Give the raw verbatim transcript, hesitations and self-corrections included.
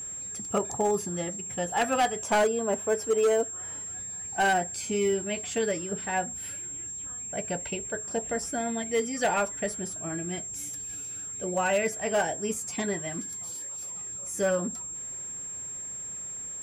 to poke holes in there, because I forgot to tell you in my first video uh, to make sure that you have like a paper clip or something like this. These are off Christmas ornaments. The wires, I got at least ten of them. So